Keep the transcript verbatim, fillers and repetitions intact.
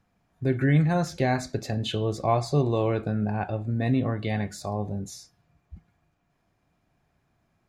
The greenhouse gas potential is also lower than that of many organic solvents.